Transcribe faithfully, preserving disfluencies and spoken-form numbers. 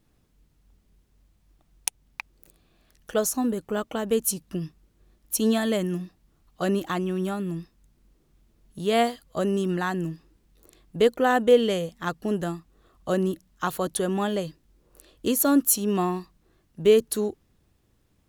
Klɔsɔ̃ be klakla be tsikũ tsinyalet nu ɔni anyunyɔ nu yɛ ɔni mla nu bekla belɛ akũndɔ ɔni afɔtuɛmɔlɛ isɔ̃ti mɔ betu